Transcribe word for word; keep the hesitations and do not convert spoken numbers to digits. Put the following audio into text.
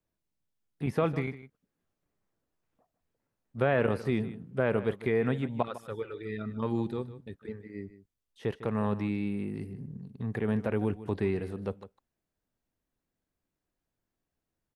I soldi, vero, sì, vero, perché non gli basta quello che hanno avuto e quindi cercano di incrementare quel potere, sono d'accordo.